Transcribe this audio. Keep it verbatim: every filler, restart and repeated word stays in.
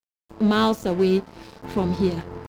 miles away from here.